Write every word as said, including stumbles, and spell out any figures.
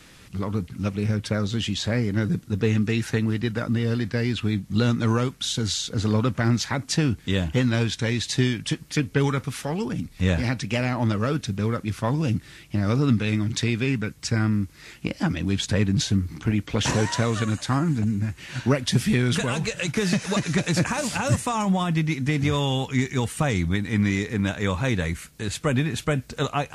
A lot of lovely hotels, as you say, you know, the, the B and B thing, we did that in the early days. We learnt the ropes, as as a lot of bands had to yeah. in those days, to, to, to build up a following. Yeah. You had to get out on the road to build up your following, you know, other than being on T V. But, um, yeah, I mean, we've stayed in some pretty plush hotels in a time and uh, wrecked a few as well. Because how, how far and wide did, did your your fame in, in, the, in the, your heyday spread? Did it spread? I,